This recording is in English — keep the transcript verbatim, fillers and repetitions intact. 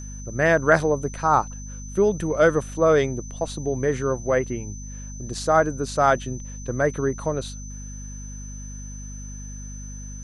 The mad rattle of the cart filled to overflowing the possible measure of waiting, and decided the sergeant to make a reconnaissance.